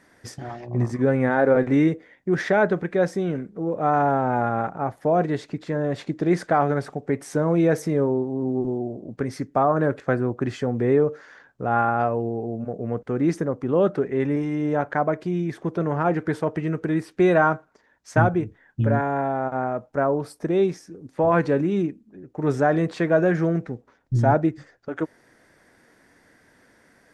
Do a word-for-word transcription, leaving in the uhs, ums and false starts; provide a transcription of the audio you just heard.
Eles Ah, ganharam ali. E o chato é porque, assim, o- a, a Ford, acho que tinha, acho que três carros nessa competição. E, assim, o, o, o principal, né, o que faz o Christian Bale, lá, o, o, mo- o motorista, né, o piloto, ele acaba que escuta no rádio o pessoal pedindo para ele esperar, sabe? sim. Para para os três Ford ali cruzar a linha de chegada junto, Hum. sabe? Só que